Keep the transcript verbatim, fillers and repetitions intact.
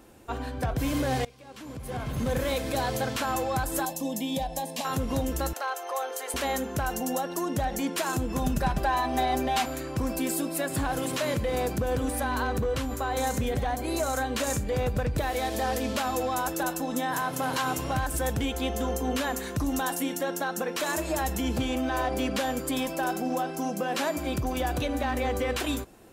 Tapi mereka buta, mereka tertawa. Satu di atas panggung, tetap konsisten, tak buatku jadi tanggung. Kata nenek, kunci sukses harus pede, berusaha berupaya biar jadi orang gede. Berkarya dari bawah, tak punya apa-apa, sedikit dukungan, ku masih tetap berkarya. Dihina, dibenci, tak buatku berhenti, ku yakin karya Jetri